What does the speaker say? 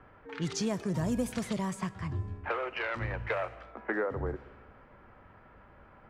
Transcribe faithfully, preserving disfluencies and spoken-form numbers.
一躍大ベストセラー作家に。Hello, Jeremy. I've got to figure out a way to